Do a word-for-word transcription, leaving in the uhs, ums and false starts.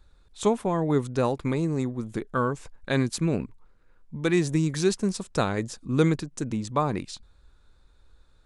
So far we've dealt mainly with the Earth and its moon, but is the existence of tides limited to these bodies?